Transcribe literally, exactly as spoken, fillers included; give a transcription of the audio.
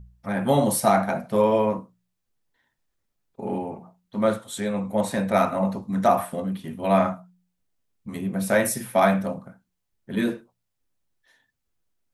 É, vamos almoçar, cara. Tô, tô, tô mais conseguindo me concentrar, não. Tô com muita fome aqui. Vou lá comer. Mas sai se fala então, cara. Beleza?